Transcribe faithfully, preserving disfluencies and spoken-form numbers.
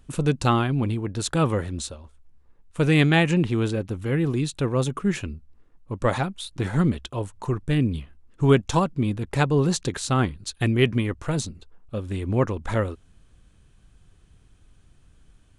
for the time when he would discover himself, for they imagined he was at the very least a Rosicrucian, or perhaps the hermit of Courpeigne, who had taught me the Kabbalistic science and made me a present of the immortal parallel.